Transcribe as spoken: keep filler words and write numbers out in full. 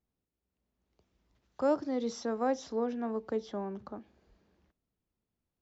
как нарисовать сложного котенка